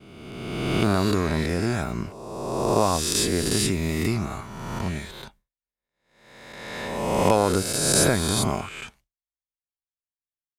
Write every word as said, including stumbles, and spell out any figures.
I'm doing it igen. Och allt leder in i dimma på nytt. Badet stänger snart.